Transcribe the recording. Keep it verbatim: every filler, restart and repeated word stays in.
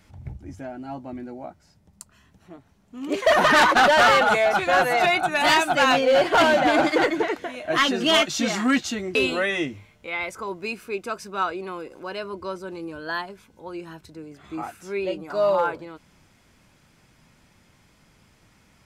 Is that an album in the works? Straight to the I she's, get she's reaching free. Yeah, it's called Be Free. It talks about, you know, whatever goes on in your life, all you have to do is be heart. free Let in your go. heart, you know.